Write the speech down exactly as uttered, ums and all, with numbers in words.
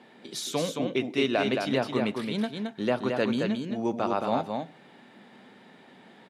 sont, sont ou étaient la méthylergométrine, l'ergotamine ou auparavant